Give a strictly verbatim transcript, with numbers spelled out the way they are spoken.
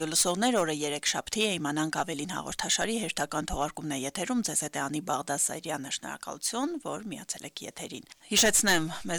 Լսողներ օրը երեքշաբթի է, իմանանք ավելին հաղորդաշարի հերթական թողարկումն է եթերում, ձեզ հետ է Անի Բաղդասարյանը, շնորհակալություն, որ միացել եք եթերին։ Հիշեցնեմ, մեզ